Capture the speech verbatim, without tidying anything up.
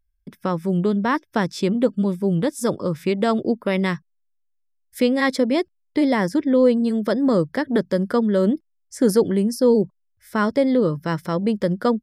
vào vùng Donbass và chiếm được một vùng đất rộng ở phía đông Ukraine. Phía Nga cho biết, tuy là rút lui nhưng vẫn mở các đợt tấn công lớn, sử dụng lính dù, pháo tên lửa và pháo binh tấn công.